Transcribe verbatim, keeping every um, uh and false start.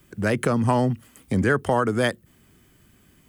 They come home, and they're part of that